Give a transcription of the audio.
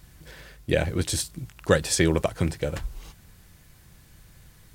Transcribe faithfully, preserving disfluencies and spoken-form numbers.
yeah, it was just great to see all of that come together.